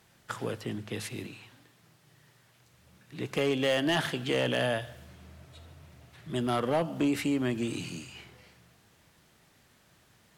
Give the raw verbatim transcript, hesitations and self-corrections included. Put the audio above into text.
إخوة كثيرين لكي لا نخجل من الرب في مجيئه.